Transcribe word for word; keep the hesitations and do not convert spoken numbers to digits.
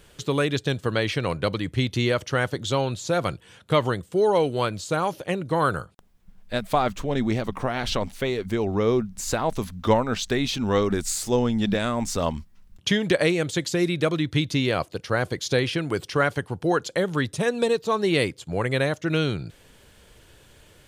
The latest information on W P T F Traffic Zone seven, covering four oh one South and Garner. At five twenty, we have a crash on Fayetteville Road, south of Garner Station Road. It's slowing you down some. Tune to A M six eighty W P T F, the traffic station, with traffic reports every ten minutes on the eights, morning and afternoon.